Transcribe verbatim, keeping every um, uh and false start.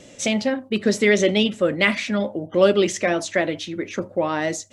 centre because there is a need for national or globally scaled strategy which requires